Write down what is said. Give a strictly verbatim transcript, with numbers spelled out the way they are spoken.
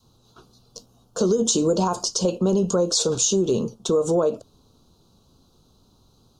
Colucci would have to take many breaks from shooting to avoid